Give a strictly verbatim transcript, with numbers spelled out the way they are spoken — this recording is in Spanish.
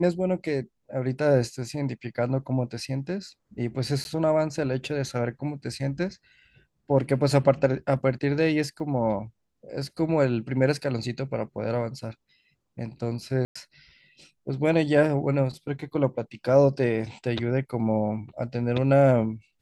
es bueno que ahorita estés identificando cómo te sientes y pues eso es un avance el hecho de saber cómo te sientes, porque pues a partir, a partir de ahí es como, es como el primer escaloncito para poder avanzar. Entonces, pues bueno, ya, bueno, espero que con lo platicado te, te ayude como a tener una